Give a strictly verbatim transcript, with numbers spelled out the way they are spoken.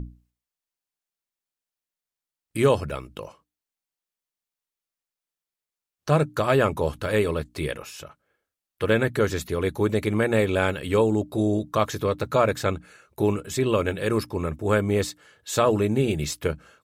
Johdanto. Tarkka ajankohta ei ole tiedossa. Todennäköisesti oli kuitenkin meneillään joulukuu kaksituhattakahdeksan, kun silloinen eduskunnan puhemies Sauli Niinistö